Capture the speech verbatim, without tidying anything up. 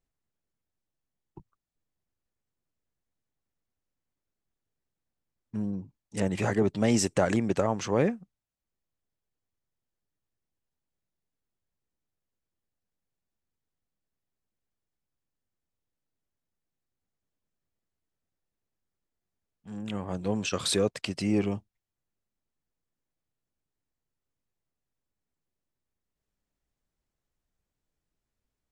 مم. يعني في حاجة بتميز التعليم بتاعهم شوية؟ مم. وعندهم شخصيات كتير.